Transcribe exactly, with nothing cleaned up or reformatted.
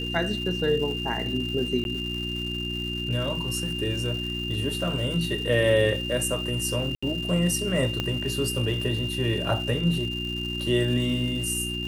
faz as pessoas voltarem, inclusive. Não, com certeza. E justamente é, essa atenção do conhecimento. Tem pessoas também que a gente atende que eles